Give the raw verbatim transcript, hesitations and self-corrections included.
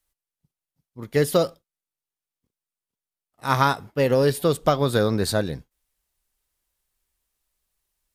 Porque esto, ajá, pero estos pagos ¿de dónde salen?